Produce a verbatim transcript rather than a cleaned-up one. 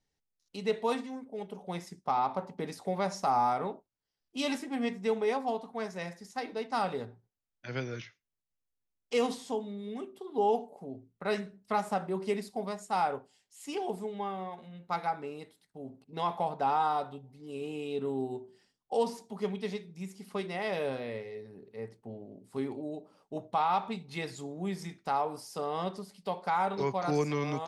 E depois de um encontro com esse Papa, tipo, eles conversaram e ele simplesmente deu meia volta com o exército e saiu da Itália. É verdade. Eu sou muito louco pra pra saber o que eles conversaram. Se houve uma, um pagamento, tipo, não acordado, dinheiro, ou se- porque muita gente diz que foi, né, é, é, tipo, foi o, o Papa e Jesus e tal, os santos que tocaram no Tocou no, no, coração